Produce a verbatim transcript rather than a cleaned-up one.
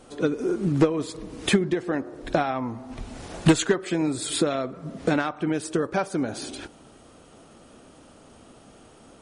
those two different um, descriptions, uh, an optimist or a pessimist.